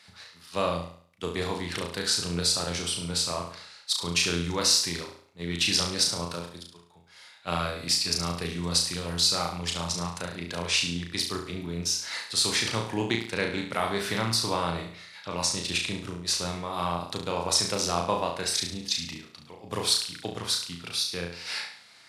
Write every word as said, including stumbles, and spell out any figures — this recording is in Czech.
v doběhových letech sedmdesát až osmdesát skončil U S Steel, největší zaměstnavatel v Pittsburghu. Uh, jistě znáte U S Steelers a možná znáte i další Pittsburgh Penguins. To jsou všechno kluby, které byly právě financovány vlastně těžkým průmyslem a to byla vlastně ta zábava té střední třídy. To bylo obrovský, obrovský prostě